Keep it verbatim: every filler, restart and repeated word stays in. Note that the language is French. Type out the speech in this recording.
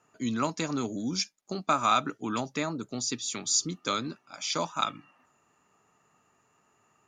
une lanterne rouge, comparable aux lanternes de conception Smeaton à Shoreham.